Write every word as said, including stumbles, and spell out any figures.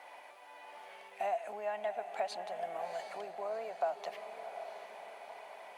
Uh, we are never present in the moment. We worry about the